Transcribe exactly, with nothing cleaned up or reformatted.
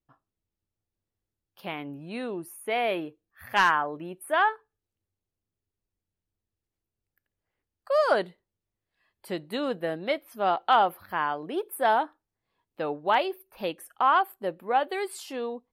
Can you say chalitza? Good. To do the mitzvah of chalitza, the wife takes off the brother's shoe